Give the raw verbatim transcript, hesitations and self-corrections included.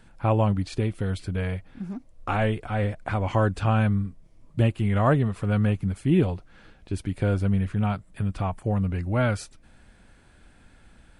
how Long Beach State fares today, mm-hmm. I I have a hard time making an argument for them making the field, just because, I mean, if you're not in the top four in the Big West,